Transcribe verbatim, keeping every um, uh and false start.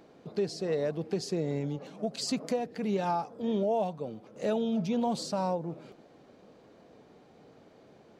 do T C E, do T C M, o que se quer criar um órgão é um dinossauro.